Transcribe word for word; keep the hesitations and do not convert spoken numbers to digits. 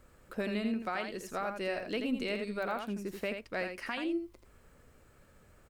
können, weil es war der legendäre Überraschungseffekt, weil kein